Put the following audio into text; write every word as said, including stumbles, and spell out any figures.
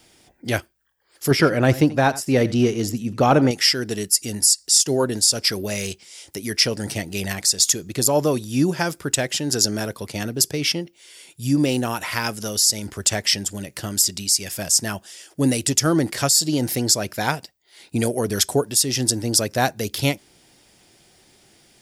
Yeah, for sure. And I think that's the idea, is that you've got to make sure that it's in stored in such a way that your children can't gain access to it. Because although you have protections as a medical cannabis patient, you may not have those same protections when it comes to D C F S. Now, when they determine custody and things like that, you know, or there's court decisions and things like that, they can't